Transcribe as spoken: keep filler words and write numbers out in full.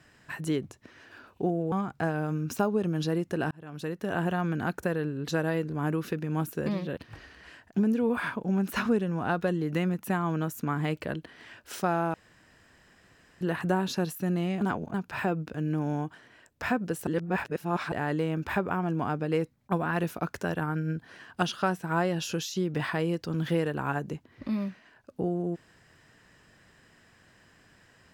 تحديد. ومصور من جريدة الأهرام. جريدة الأهرام من أكتر الجرايد المعروفة بمصر. منروح ومنصور المقابلة اللي دامت ساعة ونص مع هيكل. ف ل11 سنة أنا بحب إنه بحب أصلح بفاح الإعلام، بحب أعمل مقابلات أو أعرف أكتر عن أشخاص عايشوا شي بحياتهم غير العادة. و